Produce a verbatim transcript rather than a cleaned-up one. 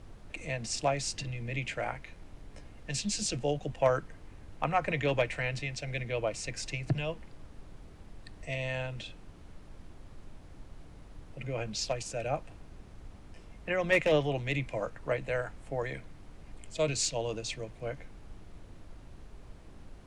and slice to new MIDI track. And since it's a vocal part, I'm not going to go by transients, I'm going to go by sixteenth note. And I'll go ahead and slice that up. And it'll make a little MIDI part right there for you. So I'll just solo this real quick.